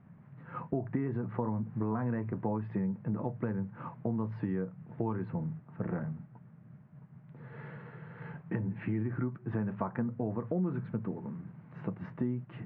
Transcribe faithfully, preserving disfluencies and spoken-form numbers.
Ook deze vormen belangrijke bouwstenen in de opleiding omdat ze je horizon verruimen. In de vierde groep zijn de vakken over onderzoeksmethoden, statistiek,